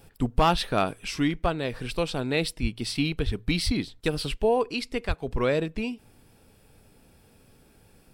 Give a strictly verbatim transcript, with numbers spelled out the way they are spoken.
του Πάσχα σου είπανε Χριστός Ανέστη και εσύ είπες επίσης? Και θα σας πω, είστε κακοπροαίρετοι